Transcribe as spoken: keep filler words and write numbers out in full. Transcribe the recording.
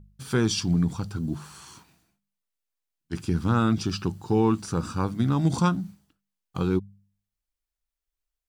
נפש ומנוחת הגוף. וכיוון שיש לו כל צרכיו מן המוכן, הרי